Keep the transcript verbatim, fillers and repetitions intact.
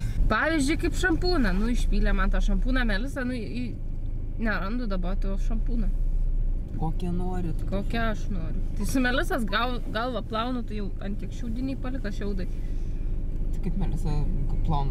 Pavyzdžiui, kaip šampūną. Nu, išpylė man tą šampūną Melisa, nu, į... nerandu dabar to šampūną. Kokią norit? Kokią aš noriu. Tai su Melisas gal, galvą plaunu, tai jau ant tiek šiaudiniai palika šiaudai. Tai kaip Melisa plauna?